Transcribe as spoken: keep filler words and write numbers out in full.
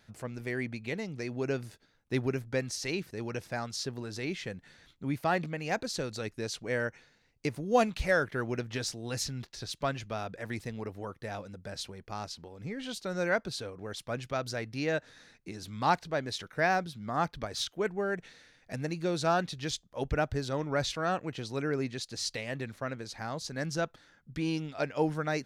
from the very beginning, they would have they would have been safe. They would have found civilization. We find many episodes like this where if one character would have just listened to SpongeBob, everything would have worked out in the best way possible. And here's just another episode where SpongeBob's idea is mocked by Mister Krabs, mocked by Squidward, and then he goes on to just open up his own restaurant, which is literally just a stand in front of his house, and ends up being an overnight